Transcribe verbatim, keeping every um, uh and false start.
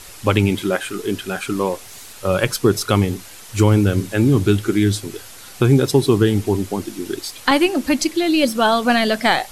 budding international international law uh, experts come in, join them, and you know build careers from there. So I think that's also a very important point that you raised. I think particularly as well when I look at